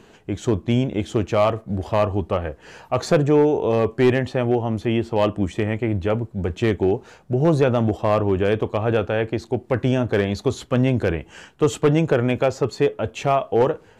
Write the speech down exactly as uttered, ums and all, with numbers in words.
एक सौ तीन एक सौ चार बुखार होता है। अक्सर जो पेरेंट्स हैं वो हमसे ये सवाल पूछते हैं कि जब बच्चे को बहुत ज़्यादा बुखार हो जाए तो कहा जाता है कि इसको पट्टियाँ करें, इसको स्पंजिंग करें। तो स्पंजिंग करने का सबसे अच्छा और